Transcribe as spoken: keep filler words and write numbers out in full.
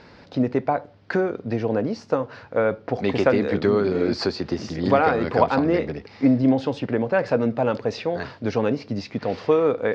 qui n'étaient pas que des journalistes, euh, pour mais que qui ça, étaient plutôt euh, société civile, voilà, comme, et pour comme amener une dimension supplémentaire et que ça ne donne pas l'impression ouais. de journalistes qui discutent entre eux